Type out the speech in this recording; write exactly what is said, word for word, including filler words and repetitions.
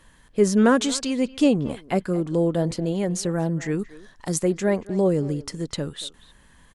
"His Majesty the King," echoed Lord Antony and Sir Andrew, as they drank loyally to the toast.